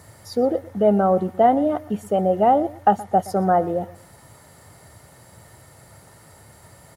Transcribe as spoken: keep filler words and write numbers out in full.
Sur de Mauritania y Senegal hasta Somalia.